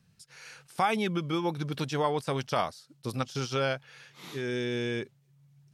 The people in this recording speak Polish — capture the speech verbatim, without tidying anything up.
Fajnie by było, gdyby to działało cały czas. To znaczy, że yy,